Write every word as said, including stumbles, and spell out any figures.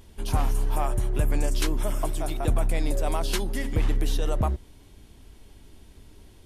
Ha, ha, living at you. I'm too geeked up, I can't even tie my shoe. Make the bitch shut up, I